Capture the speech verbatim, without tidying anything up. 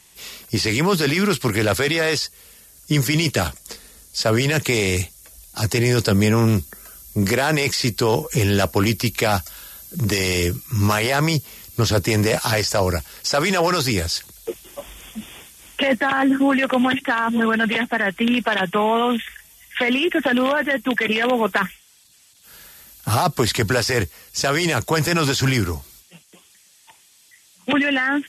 Y seguimos de libros porque la feria es infinita. Sabina, que ha tenido también un gran éxito en la política de Miami, nos atiende a esta hora. Sabina, buenos días. ¿Qué tal, Julio? ¿Cómo estás? Muy buenos días para ti y para todos. Feliz, te saludo desde tu querida Bogotá. Ah, pues qué placer. Sabina, cuéntenos de su libro. Julio Lanz